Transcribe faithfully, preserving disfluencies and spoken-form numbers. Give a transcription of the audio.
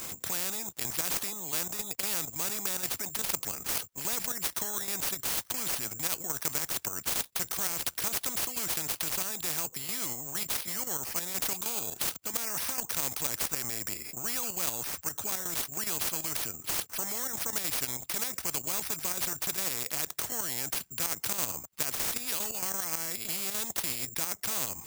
planning, investing, lending, and money management disciplines. Leverage Corient's exclusive network of experts to craft custom solutions designed to help you reach your financial goals, no matter how complex they may be. Real wealth requires real solutions. For more information, connect with a wealth advisor today at corient dot com. That's C O R I E N T dot com.